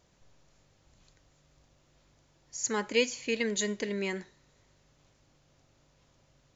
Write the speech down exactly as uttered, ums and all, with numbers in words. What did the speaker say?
смотреть фильм джентельмен